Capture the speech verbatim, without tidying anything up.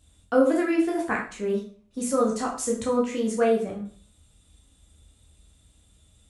Over the roof of the factory, he saw the tops of tall trees waving.